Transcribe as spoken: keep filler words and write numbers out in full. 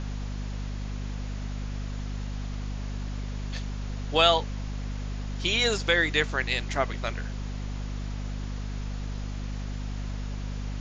Well, he is very different in Tropic Thunder.